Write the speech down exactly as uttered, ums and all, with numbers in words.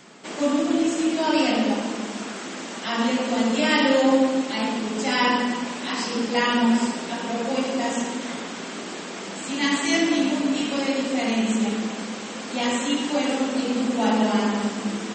con un principio abierto, abierto al diálogo, a escuchar, a reclamos, a propuestas, sin hacer ningún tipo de diferencia. Y así fueron estos cuatro años.